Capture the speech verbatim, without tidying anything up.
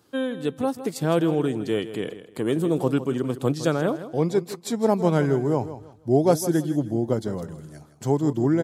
이제 플라스틱 재활용으로 이제 이렇게, 이렇게 왼손은 거들뿐 이러면서 던지잖아요. 언제 특집을 한번 하려고요. 뭐가 쓰레기고 뭐가 재활용이냐. 저도 놀란